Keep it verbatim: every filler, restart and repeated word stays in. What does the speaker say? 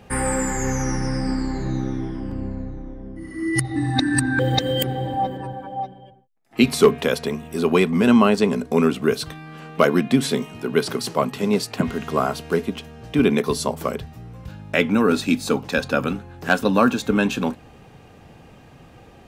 Heat soak testing is a way of minimizing an owner's risk by reducing the risk of spontaneous tempered glass breakage due to nickel sulfide. Agnora's heat soak test oven has the largest dimensional